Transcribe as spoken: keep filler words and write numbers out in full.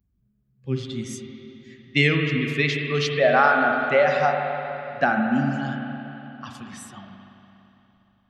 Pois disse: Deus me fez prosperar na terra da minha aflição.